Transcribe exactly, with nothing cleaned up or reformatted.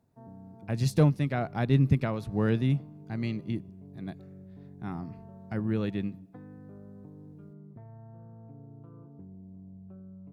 I just don't think I, I didn't think I was worthy. I mean, it, and um, I really didn't